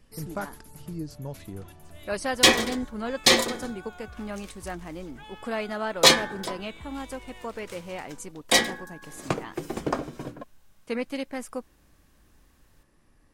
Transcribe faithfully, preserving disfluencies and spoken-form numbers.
있습니다. 러시아 정부는 도널드 트럼프 전 미국 대통령이 주장하는 우크라이나와 러시아 분쟁의 평화적 해법에 대해 알지 못한다고 밝혔습니다. 디미트리 페스코프